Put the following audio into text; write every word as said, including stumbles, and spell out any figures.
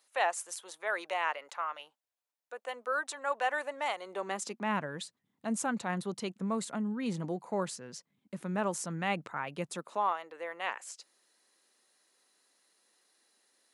confess this was very bad in Tommy. But then birds are no better than men in domestic matters, and sometimes will take the most unreasonable courses if a meddlesome magpie gets her claw into their nest.